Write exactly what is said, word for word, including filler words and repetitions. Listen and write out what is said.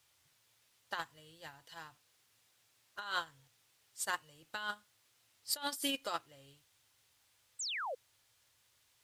達里雅塔、安、薩里巴、桑斯葛里。